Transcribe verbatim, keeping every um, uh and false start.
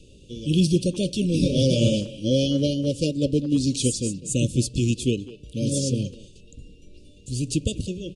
Il risque de t'attaquer, mais... Ouais, ouais, on, va, on va faire de la bonne musique sur scène. C'est un peu spirituel. Ouais, ouais, c'est ça. Vous n'étiez pas prévu.